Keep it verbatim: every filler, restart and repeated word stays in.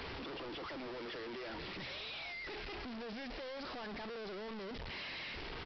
Nosotros buscamos goles hoy en día. Nosotros Juan Carlos Gómez.